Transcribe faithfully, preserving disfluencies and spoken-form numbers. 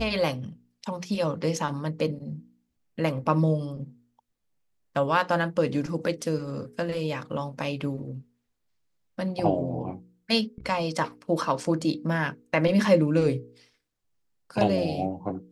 ช่แหล่งท่องเที่ยวด้วยซ้ำมันเป็นแหล่งประมง แต่ว่าตอนนั้นเปิด YouTube ไปเจอ ก็เลยอยากลองไปดู มันออ๋ยู่อไม่ไกลจากภูเขาฟูจิมาก แต่ไม่มีใครรู้เลย ก็อ๋อเลยครับ